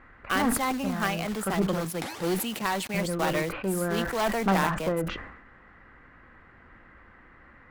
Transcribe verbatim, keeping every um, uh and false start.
I'm snagging high-end essentials like cozy cashmere sweaters, sleek leather jackets,